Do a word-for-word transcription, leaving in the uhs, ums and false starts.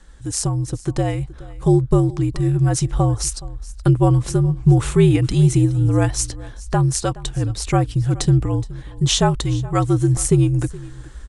the songs of the day called boldly to him as he passed, and one of them, more free and easy than the rest, danced up to him, striking her timbrel, and shouting rather than singing the